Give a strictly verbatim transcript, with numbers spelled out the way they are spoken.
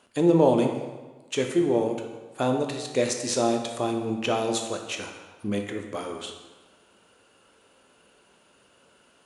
In the morning, Geoffrey Ward found that his guest decided to find one Giles Fletcher, the maker of bows.